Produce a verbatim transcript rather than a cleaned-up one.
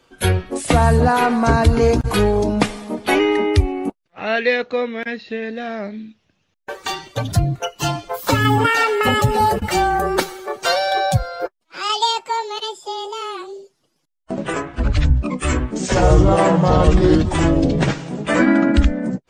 Salam alaikum. Alaikum assalam. Salam alaikum. Alaikum assalam. Salam alaikum.